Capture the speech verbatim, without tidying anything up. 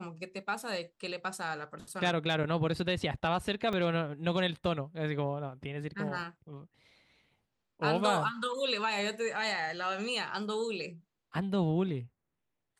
como qué te pasa de qué le pasa a la persona. Claro, claro, no, por eso te decía, estaba cerca, pero no, no con el tono. Así como, no, tiene que decir como. Ajá. Ando, Opa, ando hule, vaya, yo te, vaya, la mía, ando hule. ando bule.